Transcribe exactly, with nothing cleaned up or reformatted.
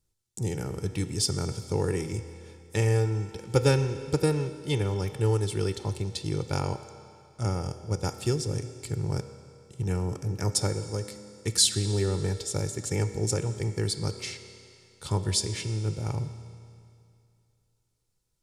you know, a dubious amount of authority. And, but then, but then, you know, like no one is really talking to you about, uh, what that feels like and what, you know, and outside of like extremely romanticized examples, I don't think there's much conversation about